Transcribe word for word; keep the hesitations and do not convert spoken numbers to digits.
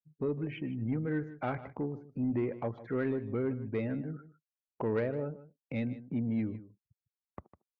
Published numerous articles in the Australian bird band "Corella" and "Emu".